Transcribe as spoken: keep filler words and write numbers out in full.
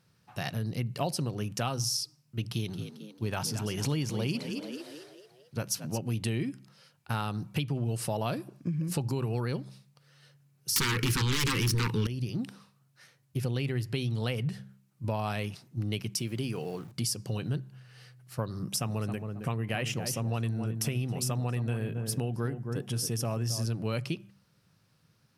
that. And it ultimately does begin with us as leaders. Leaders lead. That's what we do. Um, people will follow mm-hmm. for good or ill. So if a leader is not leading, if a leader is being led by negativity or disappointment from someone, someone in, the in the congregation, congregation or someone, or someone in the team or someone in the, the small group, group that just says, oh, this isn't working,